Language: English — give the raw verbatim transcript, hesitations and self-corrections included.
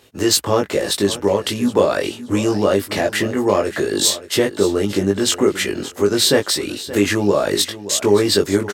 This podcast is brought to you by Real Life Captioned Eroticas. Check the link in the description for the sexy, visualized stories of your